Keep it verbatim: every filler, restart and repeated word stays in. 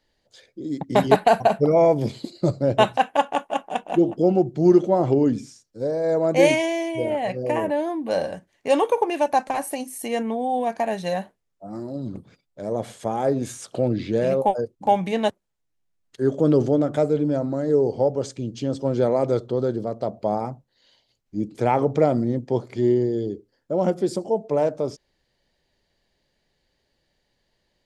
E, e eu aprovo. Eu como puro com arroz. É uma delícia. É, É, caramba! Eu nunca comi vatapá sem ser no acarajé. então, ela faz, Ele congela. co- combina. Eu, quando eu vou na casa de minha mãe, eu roubo as quentinhas congeladas todas de vatapá e trago para mim, porque é uma refeição completa.